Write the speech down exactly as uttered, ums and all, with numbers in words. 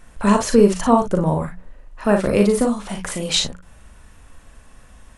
Perhaps we have taught them more. However, it is all vexation.